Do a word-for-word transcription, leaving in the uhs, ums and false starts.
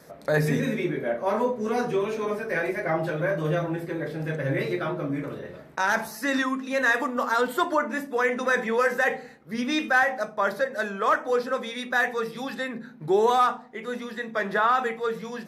ऐसी वीवीपैट, और वो पूरा जोर शोरों से तैयारी से काम चल रहा है। दो हज़ार उन्नीस के इलेक्शन से पहले ये काम कंप्लीट हो जाएगा। Absolutely, and I would also put this point to my viewers that V V P A T, a person, a lot portion of V V P A T was used in Goa, it was used in Punjab, it was used